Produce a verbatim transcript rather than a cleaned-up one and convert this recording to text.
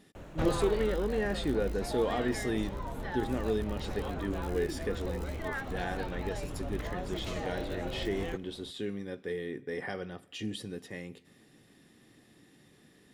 Well, so let me let me ask you about that. So obviously, there's not really much that they can do in the way of scheduling with that, and I guess it's a good transition. The guys are in shape, and just assuming that they they have enough juice in the tank.